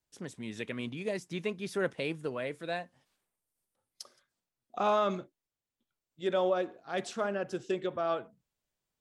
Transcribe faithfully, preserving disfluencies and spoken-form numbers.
Christmas music. I mean, do you guys, do you think you sort of paved the way for that? Um, you know, I, I try not to think about